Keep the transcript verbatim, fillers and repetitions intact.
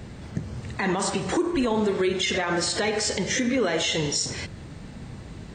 and must be put beyond the reach of our mistakes and tribulations,